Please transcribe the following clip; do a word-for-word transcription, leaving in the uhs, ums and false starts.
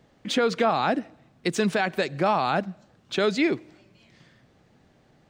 You chose God. It's in fact that God chose you.